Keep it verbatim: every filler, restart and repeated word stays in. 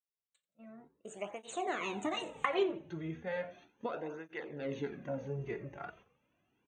You know, it's recognition lah, and sometimes I mean To be fair, what doesn't get measured doesn't get done.